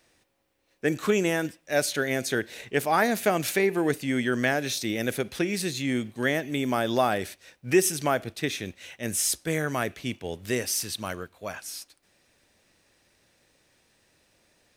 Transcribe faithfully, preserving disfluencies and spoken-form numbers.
Then Queen Esther answered, "If I have found favor with you, your majesty, and if it pleases you, grant me my life. This is my petition, and spare my people. This is my request."